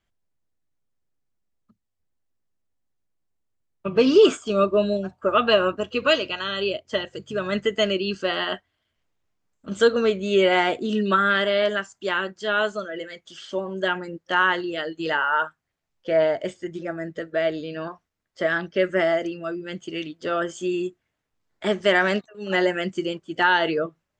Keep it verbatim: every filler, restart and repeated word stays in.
Bellissimo comunque, vabbè, ma perché poi le Canarie, cioè effettivamente Tenerife, non so come dire, il mare, la spiaggia sono elementi fondamentali al di là che esteticamente belli, no? Cioè anche per i movimenti religiosi è veramente un elemento identitario.